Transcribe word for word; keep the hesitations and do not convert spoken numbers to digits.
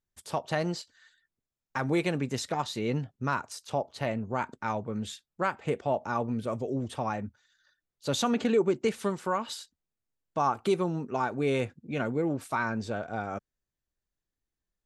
top tens. And we're going to be discussing Matt's top ten rap albums, rap hip hop albums of all time. So something a little bit different for us. But given like we're, you know, we're all fans uh,